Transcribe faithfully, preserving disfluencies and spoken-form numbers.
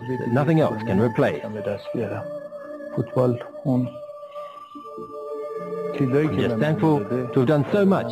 Nothing else can replace. I'm just thankful to have done so much